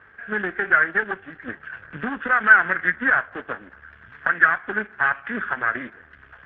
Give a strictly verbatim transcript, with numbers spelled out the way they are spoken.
में लेके जाएंगे वो जीत लेंगे। दूसरा मैं अमरजीत जी आपको कहूँ, पंजाब पुलिस आपकी हमारी है।